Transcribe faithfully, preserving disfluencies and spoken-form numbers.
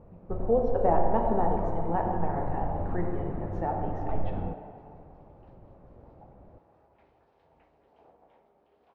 Reports about mathematics in Latin America, the Caribbean and Southeast Asia.